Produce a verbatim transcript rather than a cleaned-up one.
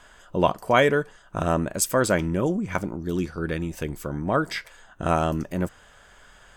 a lot quieter. Um, as far as I know, we haven't really heard anything from March. Um, and